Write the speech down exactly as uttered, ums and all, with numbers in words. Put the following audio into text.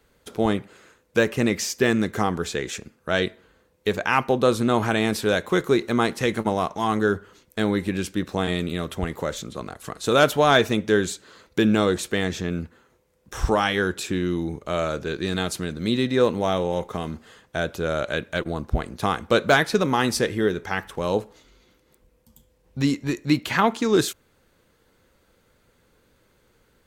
point that can extend the conversation, right? If Apple doesn't know how to answer that quickly, it might take them a lot longer, and we could just be playing, you know, twenty questions on that front. So that's why I think there's been no expansion prior to uh, the, the announcement of the media deal, and why it will all come at, uh, at at one point in time. But back to the mindset here of the Pac twelve, the, the, the calculus